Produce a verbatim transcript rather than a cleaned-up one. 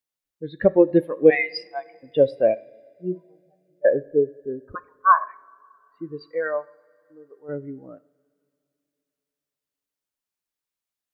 There's a couple of different ways I can adjust that. Is to, to click and drag. See this arrow? Move it wherever you want.